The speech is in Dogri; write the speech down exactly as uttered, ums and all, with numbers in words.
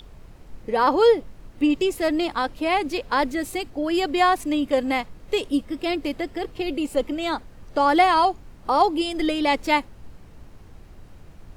राहुल! पीटी सर ने आखेआ ऐ जे अज्ज असें कोई अभ्यास नेईं करना ऐ ते इक घैंटे तक्कर खेढी सकने आं! तौले आओ, आओ गेंद लेई लैचै!